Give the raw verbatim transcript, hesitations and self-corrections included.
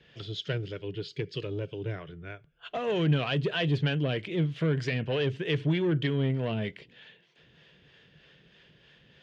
the strength level just gets sort of leveled out in that. Oh no, I, I just meant like if, for example, if if we were doing like